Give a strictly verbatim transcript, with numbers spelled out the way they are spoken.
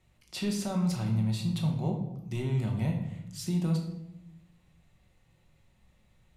칠삼사이 님의 신청곡 닐영의 See the